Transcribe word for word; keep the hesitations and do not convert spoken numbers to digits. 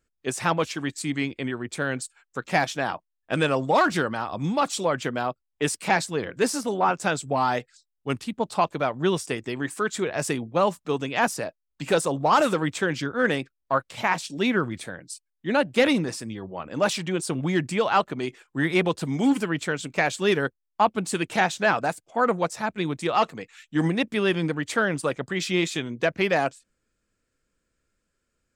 is how much you're receiving in your returns for cash now. And then a larger amount, a much larger amount, is cash later. This is a lot of times why when people talk about real estate, they refer to it as a wealth building asset, because a lot of the returns you're earning are cash later returns. You're not getting this in year one unless you're doing some weird deal alchemy where you're able to move the returns from cash later up into the cash now. That's part of what's happening with deal alchemy. You're manipulating the returns like appreciation and debt pay down